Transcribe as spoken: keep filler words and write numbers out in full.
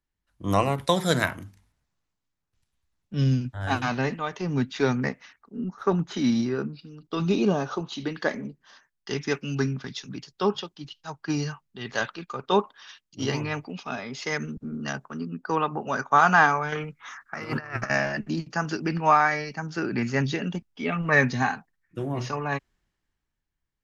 nó là tốt hơn hẳn. Ừ. Đấy. À đấy, nói thêm một trường đấy, cũng không chỉ ừm, tôi nghĩ là không chỉ bên cạnh cái việc mình phải chuẩn bị thật tốt cho kỳ thi học kỳ đâu để đạt kết quả tốt, thì Đúng anh rồi. em cũng phải xem là có những câu lạc bộ ngoại khóa nào, hay hay là đi tham dự bên ngoài, tham dự để rèn luyện thêm kỹ năng mềm chẳng hạn, Đúng để rồi. sau này